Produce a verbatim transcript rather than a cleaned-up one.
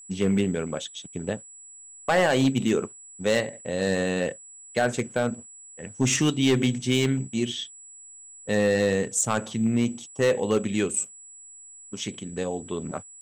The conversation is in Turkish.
diyeceğimi bilmiyorum başka şekilde. Bayağı iyi biliyorum ve e, gerçekten huşu diyebileceğim bir e, sakinlikte olabiliyorsun bu şekilde olduğunda.